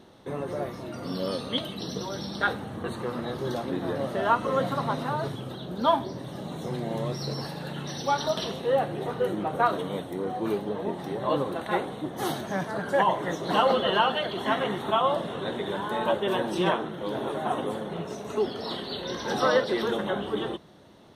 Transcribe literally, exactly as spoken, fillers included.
¿Se da provecho a la fachada? No. ¿Cuántos de ustedes aquí son desplazados? No, desplazados. No, está vulnerable y se ha registrado ante la entidad. Tú. Eso es que puedes sacar un proyecto.